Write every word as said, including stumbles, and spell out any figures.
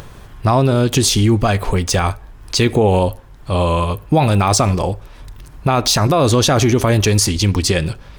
然后呢就骑 U-Bike 回家，结果呃忘了拿上楼。那想到的时候下去就发现 Jency 已经不见了，